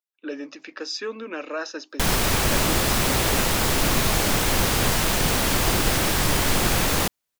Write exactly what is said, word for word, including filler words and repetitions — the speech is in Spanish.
La identificación de una raza específica